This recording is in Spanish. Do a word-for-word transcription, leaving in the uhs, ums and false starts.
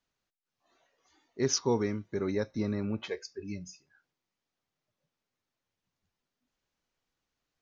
Es joven pero ya tiene mucha experiencia.